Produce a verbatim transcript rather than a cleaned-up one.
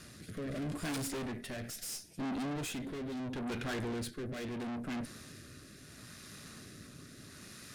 For untranslated texts, an English equivalent of the title is provided in print.